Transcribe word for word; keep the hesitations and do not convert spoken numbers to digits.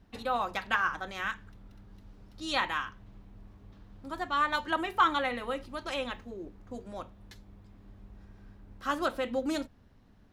อีดอกอยากด่าตอนเนี้ยเกลียดอ่ะมันก็จะบ้าเราเราไม่ฟังอะไรเลยเว้ยคิดว่าตัวเองอ่ะถูกถูกหมดพาสเวิร์ดเฟซบุ๊กมันยัง